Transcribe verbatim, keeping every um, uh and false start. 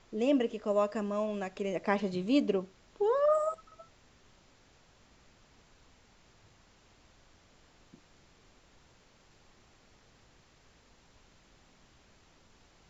Lembra que coloca a mão naquele caixa de vidro?